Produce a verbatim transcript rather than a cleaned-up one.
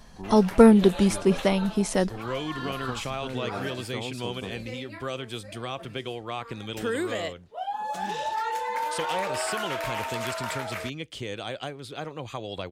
I'll burn the beastly thing, he said. Roadrunner childlike realization moment, and he, your brother just dropped a big old rock in the middle Prove of the road. It. So I had a similar kind of thing just in terms of being a kid. I, I was I don't know how old I was.